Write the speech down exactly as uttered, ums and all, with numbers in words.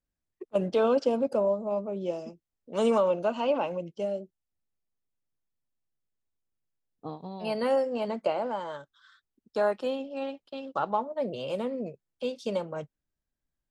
Mình chưa chơi pickleball bao giờ, nhưng mà mình có thấy bạn mình chơi. nghe Ồ. nó nghe nó kể là chơi cái cái cái quả bóng nó nhẹ, nó cái khi nào mà